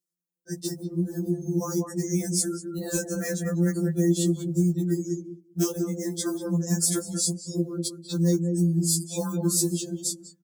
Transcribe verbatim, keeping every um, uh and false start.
I didn't really like the answer, that the management recommendation would need to be building internal and external support to make these hard decisions.